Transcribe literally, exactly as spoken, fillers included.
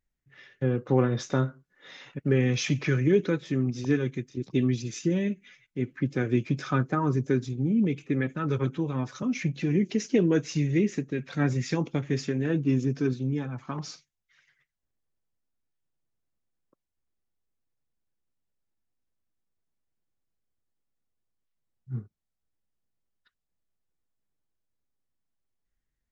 euh, pour l'instant. Mais je suis curieux, toi, tu me disais là, que tu es musicien et puis tu as vécu trente ans aux États-Unis, mais que tu es maintenant de retour en France. Je suis curieux, qu'est-ce qui a motivé cette transition professionnelle des États-Unis à la France? Hmm.